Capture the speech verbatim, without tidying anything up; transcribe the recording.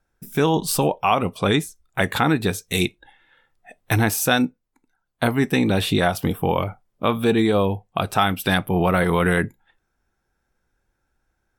feel so out of place. I kind of just ate. And I sent everything that she asked me for. A video, a timestamp of what I ordered.